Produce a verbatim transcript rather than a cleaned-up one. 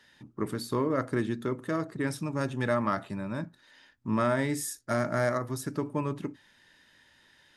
O professor, acredito eu, porque a criança não vai admirar a máquina, né? Mas a, a- você tocou no outro.